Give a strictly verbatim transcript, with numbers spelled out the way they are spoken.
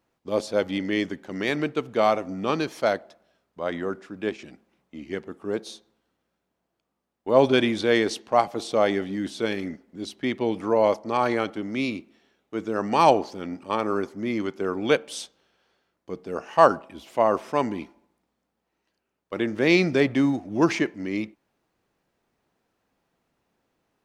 Thus have ye made the commandment of God of none effect by your tradition, ye hypocrites. Well did Esaias prophesy of you, saying, This people draweth nigh unto me with their mouth, and honoreth me with their lips, but their heart is far from me. But in vain they do worship me,